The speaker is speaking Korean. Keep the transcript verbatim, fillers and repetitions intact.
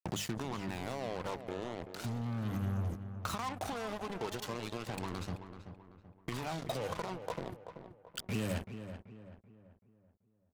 즐거웠네요 라고. 음... 카랑코의 화분이 뭐죠? 저는 이걸 잘 몰라서. 카랑코. 카랑코. 예.